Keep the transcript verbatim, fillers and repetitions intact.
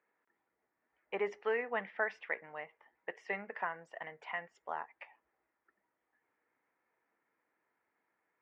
It is blue when first written with, but soon becomes an intense black.